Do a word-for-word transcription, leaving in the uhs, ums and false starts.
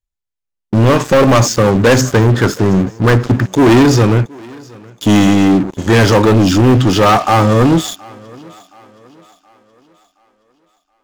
uma formação decente, assim, uma equipe coesa, né? Que venha jogando junto já há anos.